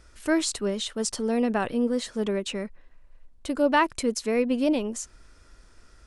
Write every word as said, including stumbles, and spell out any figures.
first wish was to learn about English literature, to go back to its very beginnings.